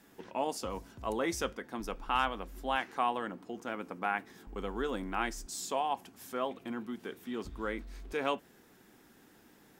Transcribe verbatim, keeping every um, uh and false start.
Also, a lace-up that comes up high with a flat collar and a pull tab at the back with a really nice soft felt inner boot that feels great to help